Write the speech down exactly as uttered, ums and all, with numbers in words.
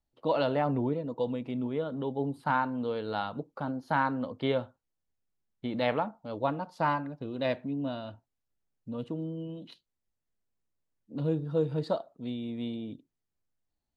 gọi là leo núi này, nó có mấy cái núi ờ, Đô Bông San rồi là Bukhan San nọ kia thì đẹp lắm, và Wan Nat San các thứ đẹp, nhưng mà nói chung hơi hơi hơi sợ vì vì